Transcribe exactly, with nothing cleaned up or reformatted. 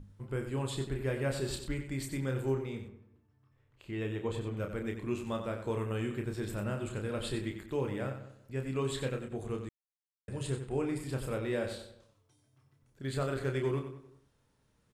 των παιδιών σε πυρκαγιά σε σπίτι στη Μελβούρνη. χίλια διακόσια εβδομήντα πέντε κρούσματα κορονοϊού και τέσσερις θανάτους κατέγραψε η Βικτόρια για δηλώσεις κατά του υποχρεωτικού σε πόλεις της Αυστραλίας. Τρεις άνδρες κατηγορούν